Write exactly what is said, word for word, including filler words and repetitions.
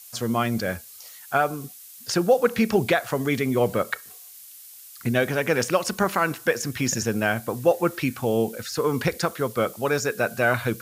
reminder. Um, so what would people get from reading your book? You know, because again, there's lots of profound bits and pieces in there, but what would people, if someone picked up your book, what is it that they're hoping